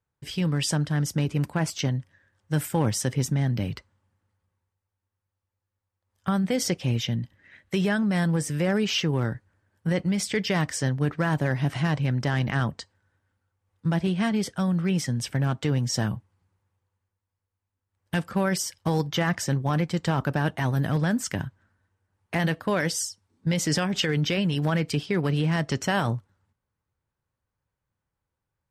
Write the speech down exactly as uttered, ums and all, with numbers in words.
humor sometimes made him question the force of his mandate. On this occasion, the young man was very sure that Mister Jackson would rather have had him dine out, but he had his own reasons for not doing so. Of course, old Jackson wanted to talk about Ellen Olenska, and of course, Missus Archer and Janey wanted to hear what he had to tell.